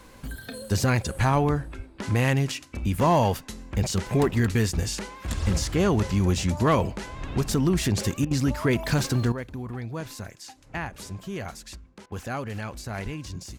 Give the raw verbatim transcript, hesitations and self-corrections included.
Designed to power, manage, evolve, and support your business, and scale with you as you grow, with solutions to easily create custom direct ordering websites, apps, and kiosks without an outside agency.